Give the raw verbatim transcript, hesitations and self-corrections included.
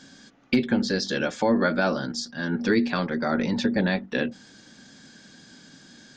It consisted of four ravelins and three counterguard interconnected.